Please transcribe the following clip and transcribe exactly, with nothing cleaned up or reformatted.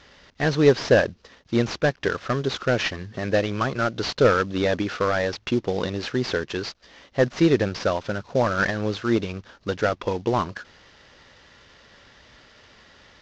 As we have said, the inspector, from discretion, and that he might not disturb the Abbé Faria's pupil in his researches, had seated himself in a corner and was reading Le Drapeau Blanc.